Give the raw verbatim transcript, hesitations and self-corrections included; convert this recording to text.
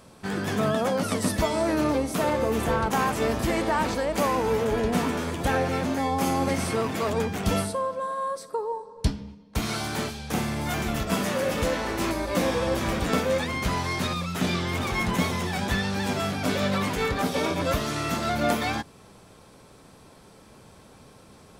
Spojuj s tebou, záváz je přitažlivou, tajemnou vysokou pusou láskou.